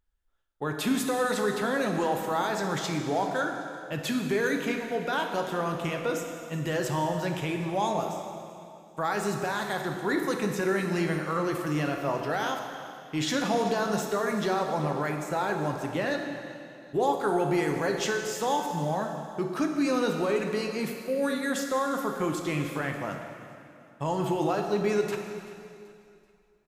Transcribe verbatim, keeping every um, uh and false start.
where two starters return in Will Fries and Rasheed Walker, and two very capable backups are on campus in Des Holmes and Caden Wallace. Fries is back after briefly considering leaving early for the N F L draft. He should hold down the starting job on the right side once again. Walker will be a redshirt sophomore who could be on his way to being a four-year starter for Coach James Franklin. Holmes will likely be the